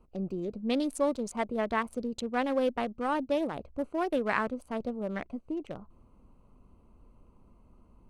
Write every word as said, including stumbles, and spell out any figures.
Indeed, many soldiers had the audacity to run away by broad daylight before they were out of sight of Limerick Cathedral.